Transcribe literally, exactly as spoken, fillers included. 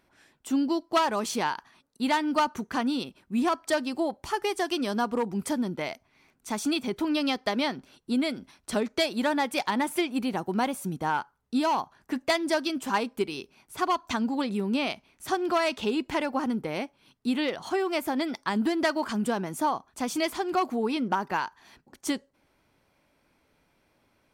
중국과 러시아, 이란과 북한이 위협적이고 파괴적인 연합으로 뭉쳤는데 자신이 대통령이었다면 이는 절대 일어나지 않았을 일이라고 말했습니다. 이어 극단적인 좌익들이 사법당국을 이용해 선거에 개입하려고 하는데 이를 허용해서는 안 된다고 강조하면서 자신의 선거 구호인 마가, 즉